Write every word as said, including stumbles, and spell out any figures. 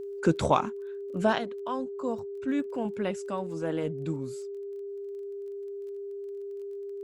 que trois va être encore plus complexe quand vous allez être douze.